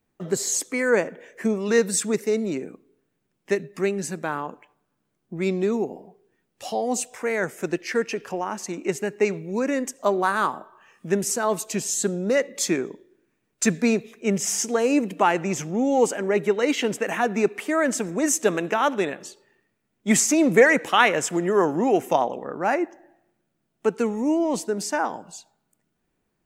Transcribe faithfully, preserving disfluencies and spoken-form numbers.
the Spirit who lives within you that brings about renewal. Paul's prayer for the church at Colossae is that they wouldn't allow themselves to submit to, to be enslaved by these rules and regulations that had the appearance of wisdom and godliness. You seem very pious when you're a rule follower, right? But the rules themselves